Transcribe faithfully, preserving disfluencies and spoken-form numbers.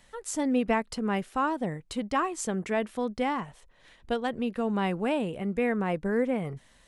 Don't send me back to my father to die some dreadful death, but let me go my way and bear my burden.